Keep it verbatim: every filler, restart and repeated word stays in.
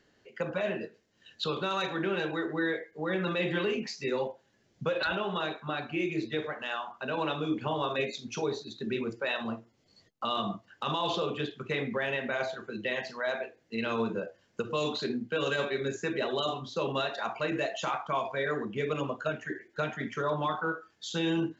competitive. So it's not like we're doing it. We're we're we're in the major league still. But I know my my gig is different now. I know when I moved home, I made some choices to be with family. Um, I'm also just became brand ambassador for the Dancing Rabbit. You know, the the folks in Philadelphia, Mississippi, I love them so much. I played that Choctaw Fair. We're giving them a country country trail marker soon.